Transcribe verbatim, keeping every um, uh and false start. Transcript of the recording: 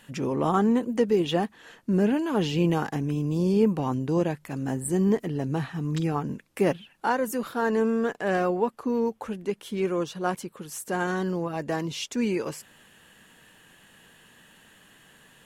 جولان دبیجه مرنا جینا امینی باندورا کمزن لمهمیان گر. آرزو خانم وکو کردکی روجهلاتی کردستان و دانشتوی